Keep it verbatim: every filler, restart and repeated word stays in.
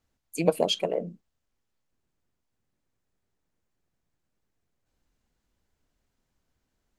دي ما فيهاش كلام.